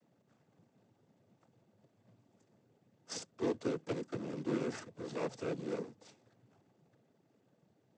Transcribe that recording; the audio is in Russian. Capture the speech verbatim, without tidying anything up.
Что ты порекомендуешь завтра делать?